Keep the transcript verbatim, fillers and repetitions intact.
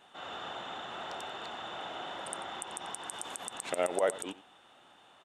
Try and wipe the